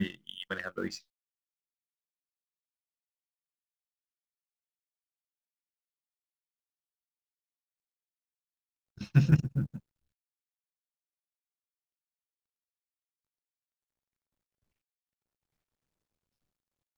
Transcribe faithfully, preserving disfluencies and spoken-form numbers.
y, y manejando bici.